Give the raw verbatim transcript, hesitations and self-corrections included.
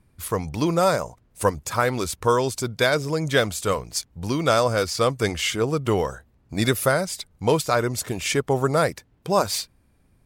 From Blue Nile. From timeless pearls to dazzling gemstones, Blue Nile has something she'll adore. Need it fast? Most items can ship overnight. Plus,